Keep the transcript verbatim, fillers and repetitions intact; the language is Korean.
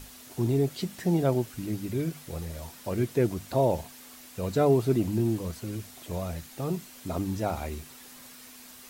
본인은 키튼이라고 불리기를 원해요. 어릴 때부터 여자 옷을 입는 것을 좋아했던 남자아이.